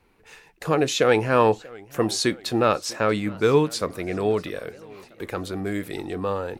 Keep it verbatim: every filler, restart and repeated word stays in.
kind of showing how, from soup to nuts, how you build something in audio becomes a movie in your mind.